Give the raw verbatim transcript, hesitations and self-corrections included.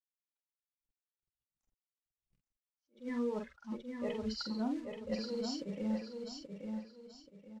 Переговорка. Первый сезон, первая серия, первая серия, первая серия.